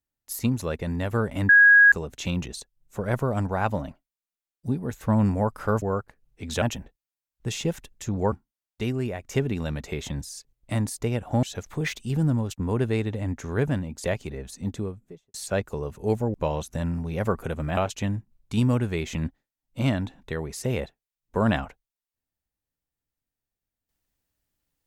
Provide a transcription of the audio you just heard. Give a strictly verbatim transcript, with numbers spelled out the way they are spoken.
It seems like a never-ending cycle of changes, forever unraveling. We were thrown more curve work, exhaustion. The shift to work, daily activity limitations, and stay-at-homes have pushed even the most motivated and driven executives into a vicious cycle of overballs than we ever could have imagined, demotivation, and, dare we say it, burnout.